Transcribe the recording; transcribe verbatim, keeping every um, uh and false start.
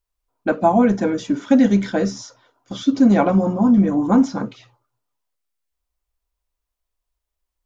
La parole est à Monsieur Frédéric Reiss, pour soutenir l'amendement numéro vingt-cinq.